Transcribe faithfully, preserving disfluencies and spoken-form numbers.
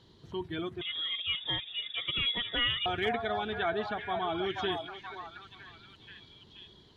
અશોક ગેહલોતે રેડ કરવાને જે આદેશ આપવામાં આવ્યો છે